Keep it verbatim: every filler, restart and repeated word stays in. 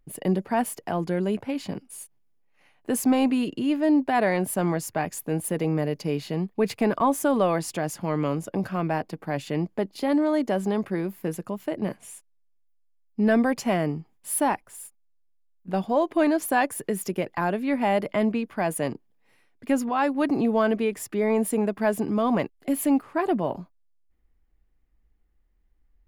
in depressed elderly patients. This may be even better in some respects than sitting meditation, which can also lower stress hormones and combat depression, but generally doesn't improve physical fitness. Number ten, sex. The whole point of sex is to get out of your head and be present. Because why wouldn't you want to be experiencing the present moment? It's incredible.